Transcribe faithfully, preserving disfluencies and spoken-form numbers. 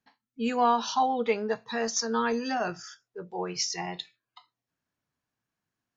"You are holding the person I love," the boy said.